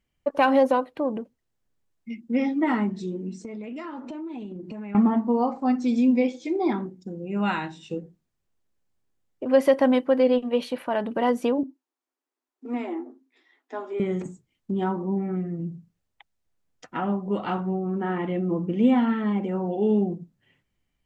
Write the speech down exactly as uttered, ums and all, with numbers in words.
O hotel resolve tudo. Verdade, isso é legal também. Também é uma boa fonte de investimento, eu acho. E você também poderia investir fora do Brasil. É, talvez em algum, algo, algum na área imobiliária ou